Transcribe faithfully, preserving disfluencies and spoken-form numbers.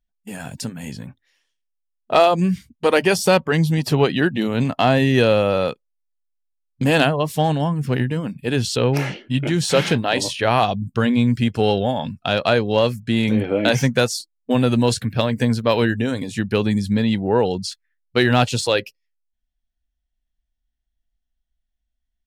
Yeah, it's amazing. Um, but I guess that brings me to what you're doing. I, uh, man, I love following along with what you're doing. It is so, you do such a nice job bringing people along. I, I love being, hey, I think that's one of the most compelling things about what you're doing is you're building these mini worlds, but you're not just like,